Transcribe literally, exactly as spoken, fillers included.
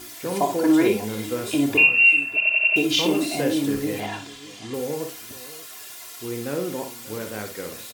falconry, inhibition, and rehab. Lord, we know not where thou goest,